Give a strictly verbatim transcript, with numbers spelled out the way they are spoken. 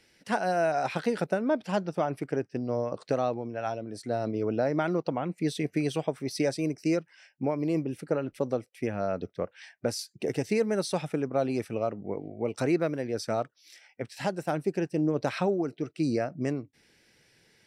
حقيقة ما بتحدثوا عن فكرة إنه اقترابه من العالم الإسلامي ولا، مع إنه طبعا في في صحف في سياسيين كثير مؤمنين بالفكرة اللي تفضلت فيها دكتور، بس كثير من الصحف الليبرالية في الغرب والقريبة من اليسار بتتحدث عن فكرة إنه تحول تركيا من